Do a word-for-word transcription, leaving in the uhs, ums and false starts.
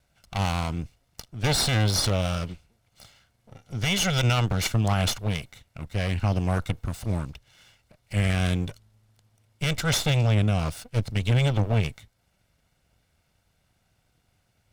Um, this is, uh, these are the numbers from last week, okay, how the market performed. And interestingly enough, at the beginning of the week,